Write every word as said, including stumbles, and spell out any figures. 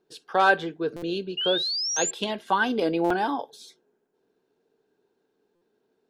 this project with me because I can't find anyone else.